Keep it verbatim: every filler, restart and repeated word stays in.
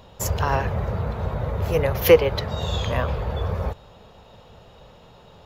uh, you know, fitted now.